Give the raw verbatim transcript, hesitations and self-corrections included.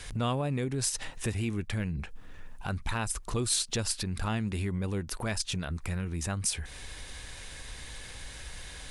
Now I noticed that he returned, and passed close just in time to hear Millard's question and Kennedy's answer.